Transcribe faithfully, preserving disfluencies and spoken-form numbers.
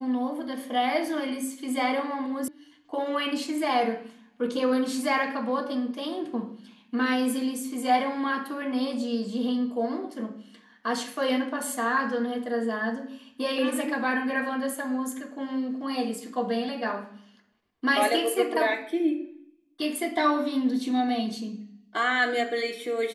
novo da Fresno, eles fizeram uma música com o N X Zero, porque o N X Zero acabou tem um tempo, mas eles fizeram uma turnê de, de reencontro, acho que foi ano passado, ano retrasado, e aí eles acabaram gravando essa música com, com eles, ficou bem legal. Mas o que, que você tá aqui? O que, que você tá ouvindo ultimamente? Ah, minha playlist hoje